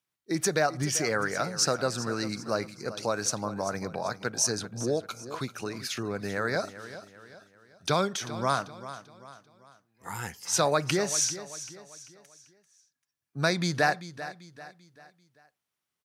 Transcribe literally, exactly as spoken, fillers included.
It's about it's this about area, this area, so it doesn't so really, it doesn't like, really apply to someone riding a bike, but it says walk quickly through an area. Don't, Don't run. run. Right. So I guess, so I guess maybe that, maybe that